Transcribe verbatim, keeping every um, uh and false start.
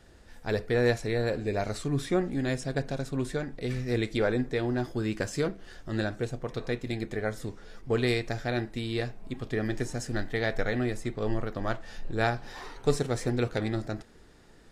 a la espera de la salida de la resolución, y una vez salga esta resolución es el equivalente a una adjudicación donde la empresa Portotay tiene que entregar sus boletas, garantías, y posteriormente se hace una entrega de terreno, y así podemos retomar la conservación de los caminos tanto